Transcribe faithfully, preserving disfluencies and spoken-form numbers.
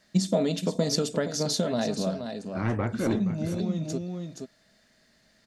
Principalmente para conhecer os parques nacionais lá. Ah, é bacana. Foi muito, muito.